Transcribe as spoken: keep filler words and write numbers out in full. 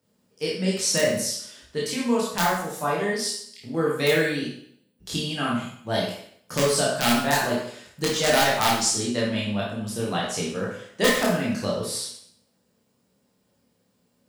it makes sense. The two most powerful fighters were very keen on, like, close-up combat. Like, the Jedi, obviously, their main weapon was their lightsaber. They're coming in close.